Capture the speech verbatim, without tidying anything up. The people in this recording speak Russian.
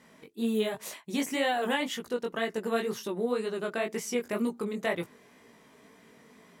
И если раньше кто-то про это говорил, что ой, это какая-то секта, много комментариев.